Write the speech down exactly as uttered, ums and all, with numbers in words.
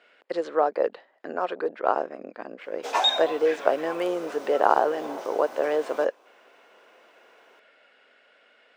It is rugged and not a good driving country, but it is by no means a bit island for what there is of it.